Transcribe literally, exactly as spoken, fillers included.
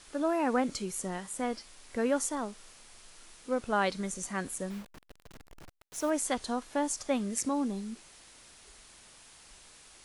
"The lawyer I went to, sir, said, 'Go yourself,'" replied Missus Hanson. "So I set off first thing this morning."